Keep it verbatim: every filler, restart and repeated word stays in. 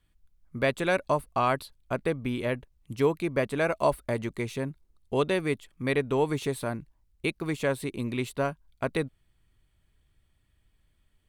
bachelor of arts ਅਤੇ B Ed ਜੋ ਕਿ ਬੈਚਲਰ ਆਫ਼ ਐਜੂਕੇਸ਼ਨ ਉਹਦੇ ਵਿੱਚ ਮੇਰੇ ਦੋ ਵਿਸ਼ੇ ਸਨ, ਇੱਕ ਵਿਸ਼ਾ ਸੀ ਇੰਗਲਿਸ਼ ਦਾ ਅਤੇ